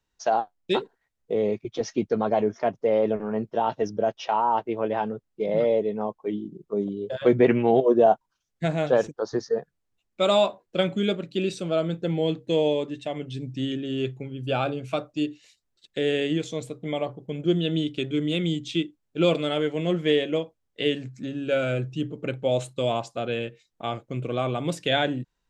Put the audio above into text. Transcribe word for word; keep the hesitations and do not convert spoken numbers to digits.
Sì. eh, che c'è scritto magari il cartello, non entrate sbracciati con le canottiere, no? Coi, coi, coi Bermuda. Certo, sì, sì. Però tranquillo perché lì sono veramente molto, diciamo, gentili e conviviali. Infatti eh, io sono stato in Marocco con due mie amiche e due miei amici e loro non avevano il velo e il, il, il tipo preposto a stare a controllare la moschea gli,